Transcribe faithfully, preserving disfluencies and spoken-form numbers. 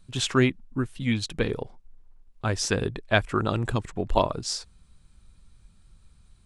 just straight refused bail, I said after an uncomfortable pause.